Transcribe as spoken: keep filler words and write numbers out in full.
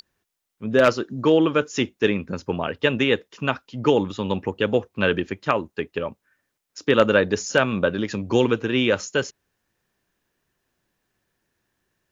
Det är alltså, golvet sitter inte ens på marken. Det är ett knackgolv som de plockar bort när det blir för kallt, tycker de. Spelade där i december. Det är liksom, golvet restes